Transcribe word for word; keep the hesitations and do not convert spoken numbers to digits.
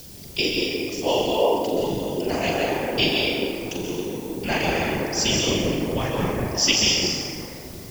eight four two nine eight two nine zero one six.